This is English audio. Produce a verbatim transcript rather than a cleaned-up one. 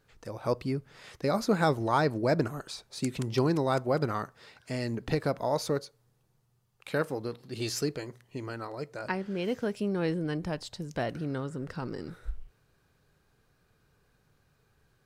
They'll help you. They also have live webinars. So you can join the live webinar and pick up all sorts. Careful, he's sleeping. He might not like that. I've made a clicking noise and then touched his bed. He knows I'm coming.